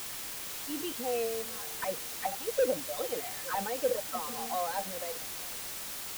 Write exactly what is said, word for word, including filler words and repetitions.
he became, I, I think he's a billionaire. I might get this wrong. I'll ask him later.